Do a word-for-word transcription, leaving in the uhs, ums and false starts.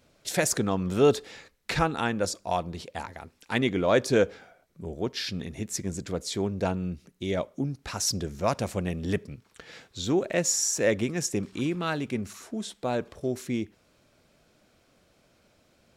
festgenommen wird, kann einen das ordentlich ärgern. Einige Leute rutschen in hitzigen Situationen dann eher unpassende Wörter von den Lippen. So es erging es dem ehemaligen Fußballprofi